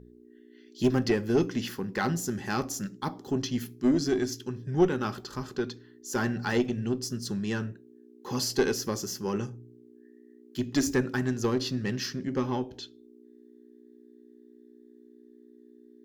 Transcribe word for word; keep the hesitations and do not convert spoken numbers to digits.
Jemand, der wirklich von ganzem Herzen abgrundtief böse ist und nur danach trachtet, seinen eigenen Nutzen zu mehren, koste es, was es wolle? Gibt es denn einen solchen Menschen überhaupt?